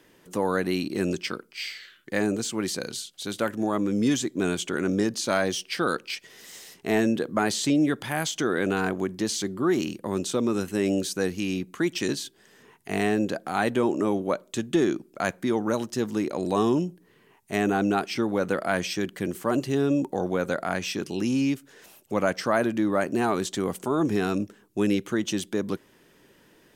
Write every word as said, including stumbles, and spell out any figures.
authority in the church. And this is what he says. He says, Doctor Moore, I'm a music minister in a mid-sized church, and my senior pastor and I would disagree on some of the things that he preaches, and I don't know what to do. I feel relatively alone, and I'm not sure whether I should confront him or whether I should leave. What I try to do right now is to affirm him when he preaches biblical.